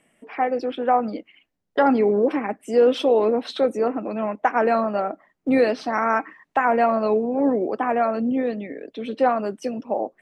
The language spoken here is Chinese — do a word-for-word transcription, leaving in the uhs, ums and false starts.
拍的就是让你让你无法接受，涉及了很多那种大量的虐杀、大量的侮辱、大量的虐女，就是这样的镜头。